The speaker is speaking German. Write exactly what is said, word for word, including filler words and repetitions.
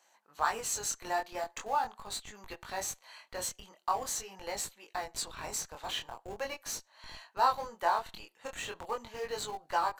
weißes Gladiatorenkostüm gepresst, das ihn aussehen lässt wie ein zu heiß gewaschener Obelix? Warum darf die hübsche Brünnhilde so gar